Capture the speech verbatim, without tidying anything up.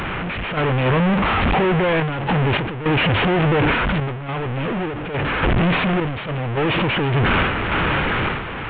Carinjenje Romu, koji ga je nakon desetogodišnje službe navodne uvete prisiljen samobojstvo se